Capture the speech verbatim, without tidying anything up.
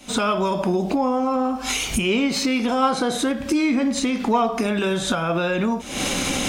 Savoir pourquoi, et c'est grâce à ce petit je ne sais quoi qu'elles le savent nous.